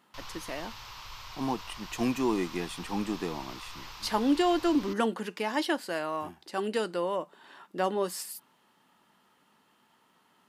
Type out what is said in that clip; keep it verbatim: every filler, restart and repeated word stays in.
같으세요? 어머, 지금 정조 얘기하신 정조대왕 아니시네요. 정조도 물론 그렇게 하셨어요. 네. 정조도 너무